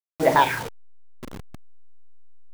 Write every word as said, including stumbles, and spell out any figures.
to happen.